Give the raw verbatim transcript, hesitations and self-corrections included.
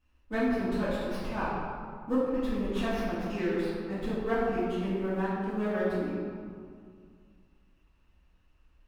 Remsen touched his cap, looked between the chestnut's ears, and took refuge in vernacularity.